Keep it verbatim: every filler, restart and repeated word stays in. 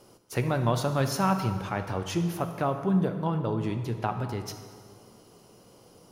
請問我想去沙田排頭村佛教般若安老院要搭乜嘢車？